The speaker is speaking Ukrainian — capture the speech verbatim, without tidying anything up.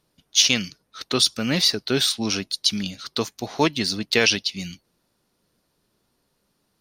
Чин: хто спинився, той служить тьмі, хто в поході — звитяжить він.